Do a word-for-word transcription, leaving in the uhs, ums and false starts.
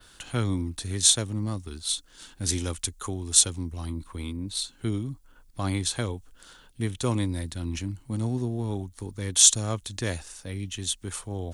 home to his seven mothers, as he loved to call the seven blind queens, who, by his help, lived on in their dungeon when all the world thought they had starved to death ages before.